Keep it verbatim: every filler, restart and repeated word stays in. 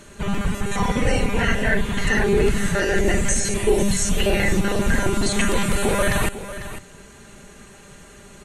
Only when our time for the next full scandal comes to a